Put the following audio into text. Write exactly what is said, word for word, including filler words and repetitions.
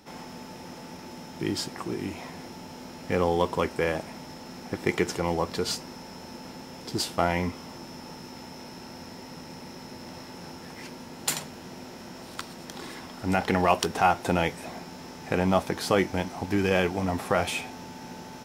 basically it'll look like that. I think it's gonna look just just fine. I'm not gonna route the top tonight. Had enough excitement. I'll do that when I'm fresh.